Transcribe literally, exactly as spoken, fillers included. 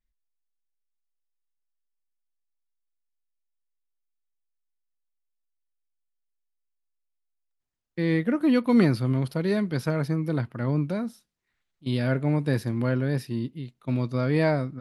Eh, creo que yo comienzo. Me gustaría empezar haciéndote las preguntas y a ver cómo te desenvuelves y, y como todavía